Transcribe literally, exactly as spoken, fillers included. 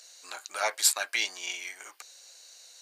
на, на песнопении